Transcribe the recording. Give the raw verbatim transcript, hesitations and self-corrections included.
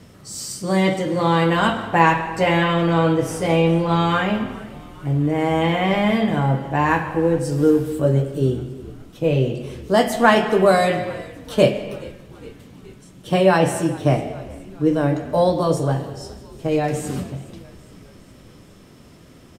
Slanted line up, back down on the same line, and then a backwards loop for the E. Cade. Let's write the word kick. K I C K. We learned all those letters. K I C K.